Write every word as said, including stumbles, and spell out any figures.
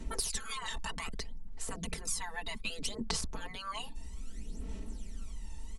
"What's stirring up a bit?" said the Conservative agent despondingly.